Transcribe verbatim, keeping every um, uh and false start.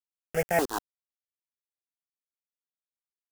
ไม่ใช่ครับ